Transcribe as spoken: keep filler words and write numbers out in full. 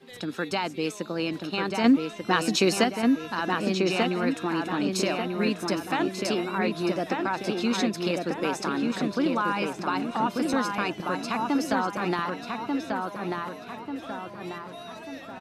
him for dead, basically, in Canton, Massachusetts, uh, Massachusetts, in January of twenty twenty-two. Reed's defense team argued that the prosecution's case was based on complete lies by officers trying to protect themselves and that protect themselves and that protect themselves and that.